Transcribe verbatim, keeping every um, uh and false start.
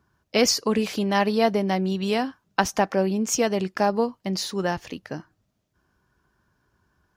Es originaria de Namibia hasta Provincia del Cabo en Sudáfrica.